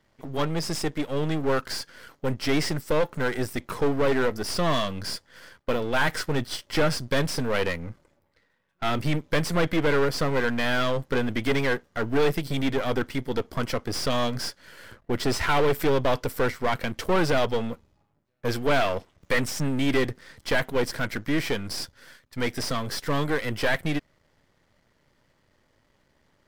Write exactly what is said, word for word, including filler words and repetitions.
One Mississippi only works when Jason Faulkner is the co-writer of the songs, but it lacks when it's just Benson writing. Um, he Benson might be a better songwriter now, but in the beginning I, I really think he needed other people to punch up his songs, which is how I feel about the first Rock on Tours album as well. Benson needed Jack White's contributions to make the song stronger, and Jack needed